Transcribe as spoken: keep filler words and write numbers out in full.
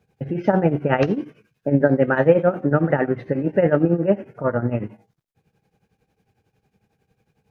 precisamente ahí en donde Madero nombra a Luis Felipe Domínguez coronel.